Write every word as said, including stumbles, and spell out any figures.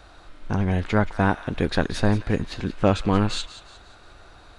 And I'm going to drag that and do exactly the same, put it into the first minus.